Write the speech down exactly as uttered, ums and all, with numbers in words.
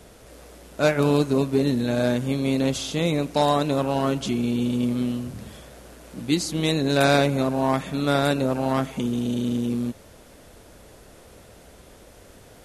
أعوذ بالله من الشيطان الرجيم. بسم الله الرحمن الرحيم.